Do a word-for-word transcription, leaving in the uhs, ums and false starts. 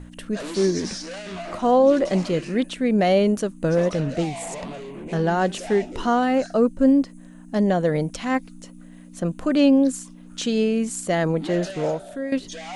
with food, cold and yet rich remains of bird and beast, a large fruit pie opened, another intact, some puddings, cheese, sandwiches, raw fruit,